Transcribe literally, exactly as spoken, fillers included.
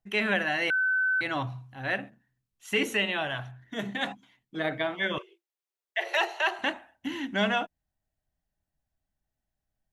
Que es verdadero, que no. A ver. Sí, señora. La cambió. No, no.